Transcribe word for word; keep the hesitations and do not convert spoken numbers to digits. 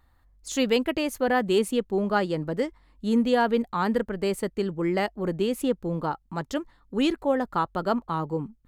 ஸ்ரீ வெங்கடேஸ்வரா தேசியப் பூங்கா என்பது இந்தியாவின் ஆந்திரப் பிரதேசத்தில் உள்ள ஒரு தேசியப் பூங்கா மற்றும் உயிர்க்கோள காப்பகம் ஆகும்.